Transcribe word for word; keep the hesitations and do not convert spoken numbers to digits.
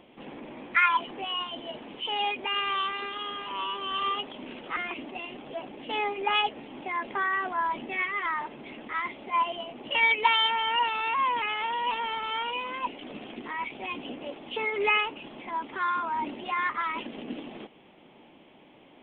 I say it's too late. I say it's too late to apologize. I say it's too late. I say it's too late to apologize.